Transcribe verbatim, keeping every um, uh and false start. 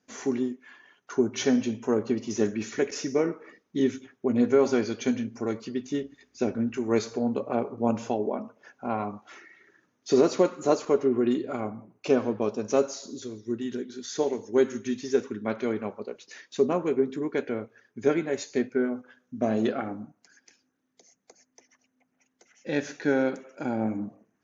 fully to a change in productivity. They'll be flexible. If whenever there is a change in productivity, they're going to respond uh, one for one. Um, so that's what that's what we really um, care about, and that's the really like the sort of wage rigidity that will matter in our models. So now we're going to look at a very nice paper by um, Efke um,